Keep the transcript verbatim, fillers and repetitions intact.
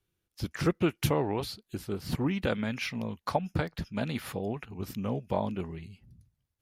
The triple torus is a three-dimensional compact manifold with no boundary.